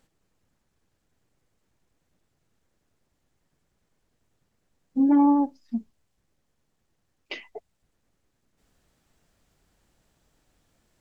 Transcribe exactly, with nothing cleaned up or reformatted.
Nossa.